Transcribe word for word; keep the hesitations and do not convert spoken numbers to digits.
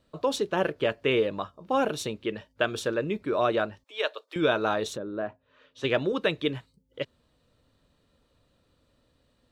On tosi tärkeä teema, varsinkin tämmöiselle nykyajan tietotyöläiselle sekä muutenkin